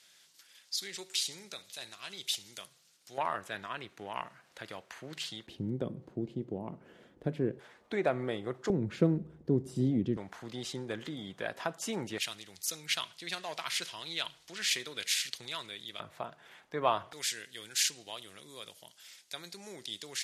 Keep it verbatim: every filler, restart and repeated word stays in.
所以说平等在哪里平等，不二在哪里不二，它叫菩提平等，菩提不二。它是对待每个众生都给予这种菩提心的利益的，它境界上的一种增上，就像到大食堂一样，不是谁都得吃同样的一碗饭，对吧？都是有人吃不饱，有人饿得慌，咱们的目的都是